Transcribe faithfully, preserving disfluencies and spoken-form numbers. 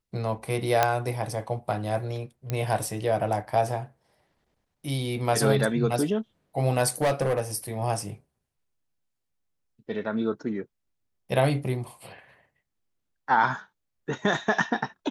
no quería dejarse acompañar ni, ni dejarse llevar a la casa. Y más o Pero era menos como amigo unas, tuyo, como unas cuatro horas estuvimos así. pero era amigo tuyo. Era mi primo. Ah.